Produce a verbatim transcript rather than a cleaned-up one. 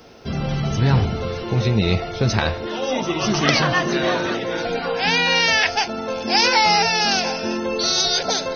怎么样？恭喜你顺产。谢谢谢谢医生。